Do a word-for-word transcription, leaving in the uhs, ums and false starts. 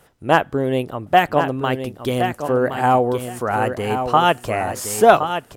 Matt Bruning. I'm back Matt on the Bruning. mic again for our Friday, for our Friday podcast. So, podcast.